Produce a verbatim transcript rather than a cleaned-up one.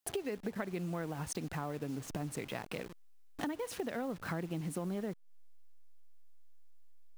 Let's give it the cardigan more lasting power than the Spencer jacket. And I guess for the Earl of Cardigan, his only other